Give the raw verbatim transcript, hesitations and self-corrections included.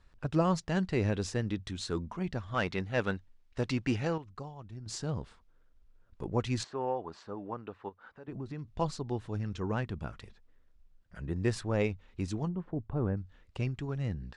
At last Dante had ascended to so great a height in heaven that he beheld God himself. But what he saw was so wonderful that it was impossible for him to write about it. And in this way his wonderful poem came to an end.